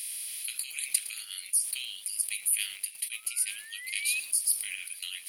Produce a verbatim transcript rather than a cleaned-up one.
According to Burns, gold has been found in twenty-seven locations spread over nine